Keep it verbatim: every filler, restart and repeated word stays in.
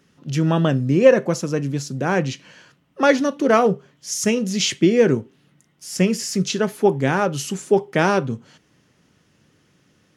de uma maneira com essas adversidades mais natural, sem desespero, sem se sentir afogado, sufocado.